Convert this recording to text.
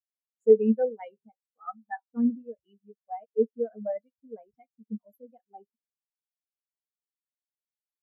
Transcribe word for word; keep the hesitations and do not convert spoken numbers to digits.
So these are latex gloves. That's going to be your easiest way. If you're allergic to latex, you can also get latex.